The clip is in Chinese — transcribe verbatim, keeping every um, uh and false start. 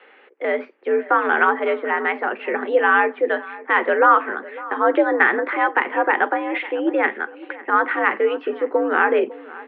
呃，就是放了，然后他就去来买小吃，然后一来二去的，他俩就唠上了。然后这个男的他要摆摊摆到半夜十一点呢，然后他俩就一起去公园里